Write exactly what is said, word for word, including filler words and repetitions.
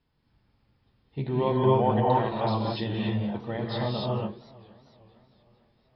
He grew up in Morgantown, West Virginia, the grandson of